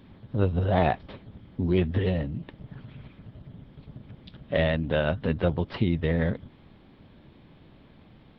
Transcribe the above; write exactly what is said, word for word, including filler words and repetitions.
that within. And uh, the double T there